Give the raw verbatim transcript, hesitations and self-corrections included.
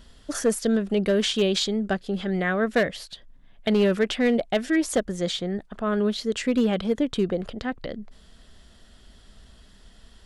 system of negotiation Buckingham now reversed, and he overturned every supposition upon which the treaty had hitherto been conducted.